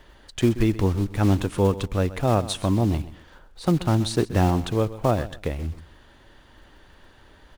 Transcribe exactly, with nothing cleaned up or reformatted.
Two people who cannot afford to play cards for money sometimes sit down to a quiet game.